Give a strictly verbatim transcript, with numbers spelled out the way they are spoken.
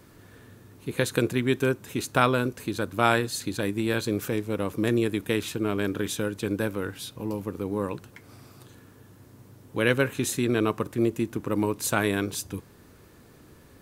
He has contributed his talent, his advice, his ideas in favor of many educational and research endeavors all over the world. Wherever he's seen an opportunity to promote science, to